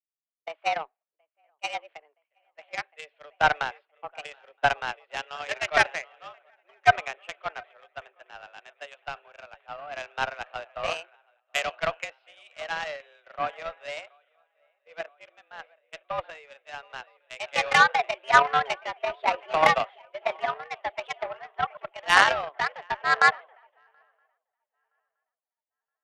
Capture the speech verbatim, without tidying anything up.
De cero. ¿Qué harías diferente? Disfrutar más. Okay. Disfrutar más. Ya no ir con... ¿no? Nunca me enganché con absolutamente nada. La neta, yo estaba muy relajado. Era el más relajado de todos. Sí. Pero creo que sí era el rollo de divertirme más. Que todos se divirtieran más. Es que entraban desde el día uno en la estrategia. Y todos. Desde el día uno en la estrategia te vuelves loco porque no claro. estás disfrutando. Estás nada más